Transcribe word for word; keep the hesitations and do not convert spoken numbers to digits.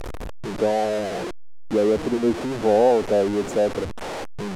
Então, e aí é tudo meio que em volta e etcétera.